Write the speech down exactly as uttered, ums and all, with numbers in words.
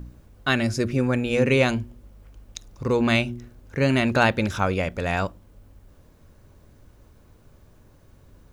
อ่านหนังสือพิมพ์วันนี้เรียงรู้ไหมเรื่องนั้นกลายเป็นข่าวใหญ่ไปแล้ว